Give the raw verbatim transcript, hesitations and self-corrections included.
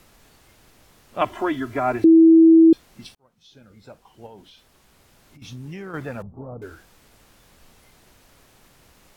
I pray your God is He's front and center. He's up close. He's nearer than a brother.